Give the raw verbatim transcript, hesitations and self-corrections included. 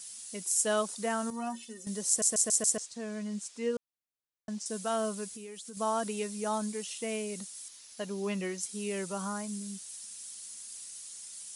Itself down rushes into cistern, and still above appears the body of yonder shade that winters here behind me.